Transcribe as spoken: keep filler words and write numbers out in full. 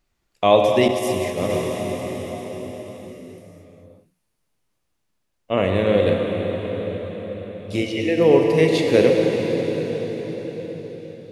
altıda ikisin şu an. Aynen öyle. Geceleri ortaya çıkarım.